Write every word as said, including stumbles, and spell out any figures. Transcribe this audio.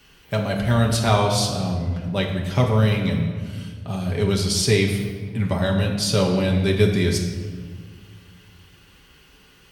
at my parents' house, um, like recovering, and uh, it was a safe environment. So when they did the